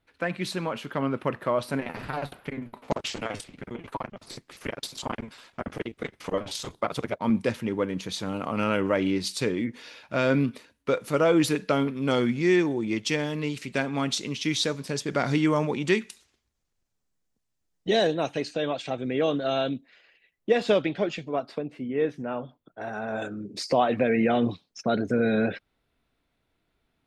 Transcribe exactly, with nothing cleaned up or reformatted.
Thank you so much for coming on the podcast, and it has been quite nice. You've been really kind enough to free up some time uh, pretty quick for us to talk about a topic I'm definitely well interested in, and I know Ray is too. Um, but for those that don't know you or your journey, if you don't mind, just introduce yourself and tell us a bit about who you are and what you do. Yeah, no, thanks very much for having me on. Um, yeah, so I've been coaching for about twenty years now. Um, started very young, started as a